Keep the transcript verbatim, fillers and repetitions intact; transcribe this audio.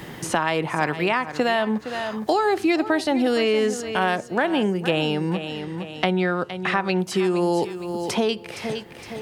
decide how to react to them. Or if you're the person who is uh, running the game and you're having to take